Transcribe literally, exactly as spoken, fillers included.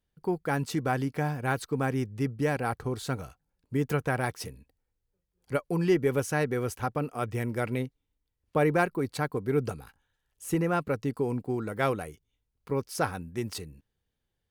को कान्छी बालिका राजकुमारी दिव्या राठोरसँग मित्रता राख्छिन् र उनले व्यवसाय व्यवस्थापन अध्ययन गर्ने परिवारको इच्छाको विरुद्धमा सिनेमाप्रतिको उनको लगाउलाई प्रोत्साहन दिन्छिन्।